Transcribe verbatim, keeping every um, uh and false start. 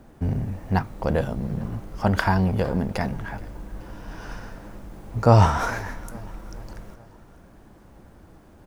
หนักกว่าเดิมค่อนข้างเยอะเหมือนกันครับก็